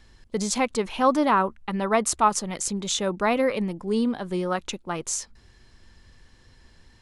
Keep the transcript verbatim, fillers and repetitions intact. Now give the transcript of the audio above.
The detective held it out, and the red spots on it seemed to show brighter in the gleam of the electric lights.